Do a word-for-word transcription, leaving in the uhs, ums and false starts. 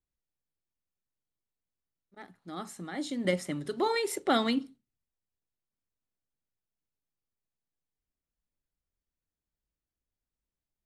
Ma- Nossa, imagina, deve ser muito bom hein, esse pão, hein?